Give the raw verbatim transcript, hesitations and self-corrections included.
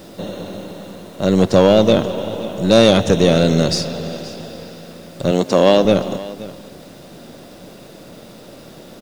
المتواضع لا يعتدي على الناس. المتواضع